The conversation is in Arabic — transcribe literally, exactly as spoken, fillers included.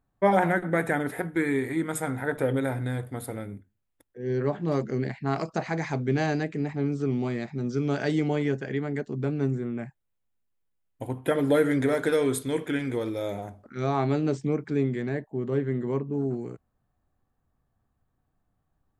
بقى هناك بقى يعني بتحب ايه مثلا حاجة تعملها هناك مثلا؟ إيه، رحنا احنا اكتر حاجه حبيناها هناك ان احنا ننزل الميه. احنا نزلنا اي ميه تقريبا جت قدامنا نزلناها. كنت تعمل دايفنج بقى كده وسنوركلينج ولا؟ اه، عملنا سنوركلينج هناك ودايفنج برضو.